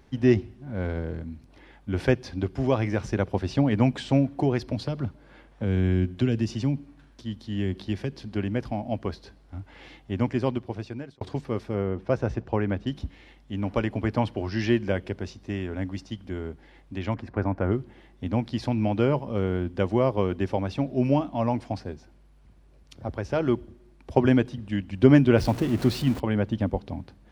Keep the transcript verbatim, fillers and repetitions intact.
idée euh, le fait de pouvoir exercer la profession et donc sont co-responsables euh, de la décision qui, qui, qui est faite de les mettre en, en poste. Et donc les ordres de professionnels se retrouvent face à cette problématique. Ils n'ont pas les compétences pour juger de la capacité linguistique de, des gens qui se présentent à eux. Et donc ils sont demandeurs euh, d'avoir euh, des formations au moins en langue française. Après ça, le problématique du, du domaine de la santé est aussi une problématique importante.